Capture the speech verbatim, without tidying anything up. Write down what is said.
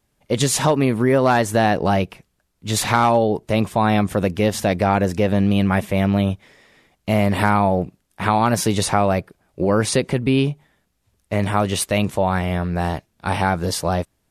it just helped me realize that, like, just how thankful I am for the gifts that God has given me and my family, and how, how honestly, just how, like, worse it could be, and how just thankful I am that I have this life.